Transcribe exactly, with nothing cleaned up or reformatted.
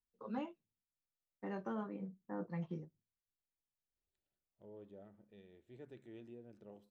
comer, pero todo bien, todo tranquilo. Oh, ya. Eh, fíjate que hoy el día en el trabajo